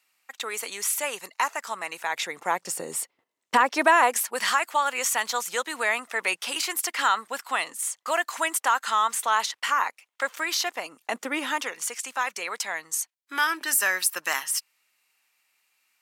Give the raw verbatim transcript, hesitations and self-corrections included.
Factories that use safe and ethical manufacturing practices. Pack your bags with high-quality essentials you'll be wearing for vacations to come with Quince. Go to quince.com slash pack for free shipping and three sixty-five day returns. Mom deserves the best.